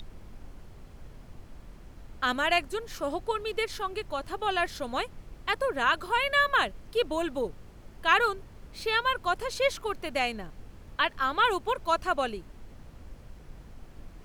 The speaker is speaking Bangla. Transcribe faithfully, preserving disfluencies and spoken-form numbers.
আমার একজন সহকর্মীদের সঙ্গে কথা বলার সময় এত রাগ হয় না আমার কি বলবো, কারণ সে আমার কথা শেষ করতে দেয় না আর আমার ওপর কথা বলে।